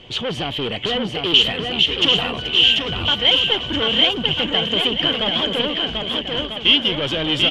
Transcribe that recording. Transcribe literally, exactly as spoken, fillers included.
Hozzáférek, lenz és fenzés. Csodálatos, csodálatos. A Flashback Pro rengeteg tartozékkal kapható. Így igaz, Eliza.